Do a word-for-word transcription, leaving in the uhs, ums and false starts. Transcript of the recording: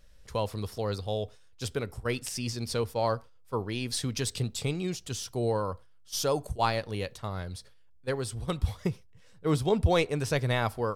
twelve from the floor as a whole. Just been a great season so far for Reeves, who just continues to score so quietly at times. There was one point, there was one point in the second half where